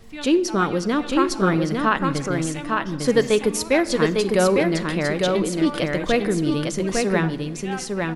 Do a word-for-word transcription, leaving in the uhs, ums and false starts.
James Mott was now prospering in the cotton business, so that they could spare time to go in their carriage and speak at the Quaker meetings and the surroundings.